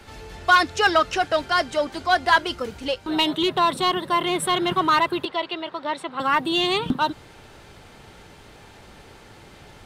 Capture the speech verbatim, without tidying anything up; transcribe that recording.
पांच लाख टंका यौतुक दाबी करथिले। मेंटली टॉर्चर कर रहे हैं सर, मेरे को मारा पीटी करके मेरे को घर से भगा दिए हैं।